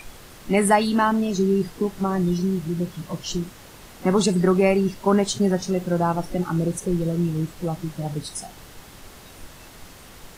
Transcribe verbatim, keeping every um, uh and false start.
Nezajímá mě, že jejich kluk má něžný hluboký oči, nebo že v drogériích konečně začali prodávat ten americký jelení lůj v kulatý krabičce.